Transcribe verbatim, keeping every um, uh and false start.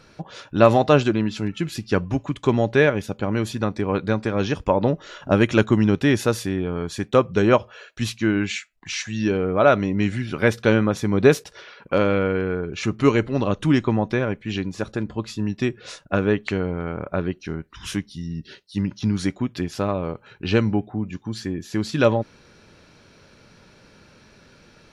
L'avantage de l'émission YouTube, c'est qu'il y a beaucoup de commentaires et ça permet aussi d'interagir, pardon, avec la communauté, et ça c'est euh, c'est top d'ailleurs, puisque je je suis euh, voilà, mes mes vues restent quand même assez modestes. Euh, je peux répondre à tous les commentaires et puis j'ai une certaine proximité avec euh, avec euh, tous ceux qui qui qui nous écoutent, et ça euh, j'aime beaucoup. Du coup, c'est c'est aussi l'avantage.